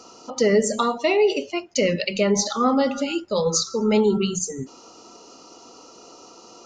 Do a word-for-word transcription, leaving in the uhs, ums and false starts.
Helicopters are very effective against armored vehicles for many reasons.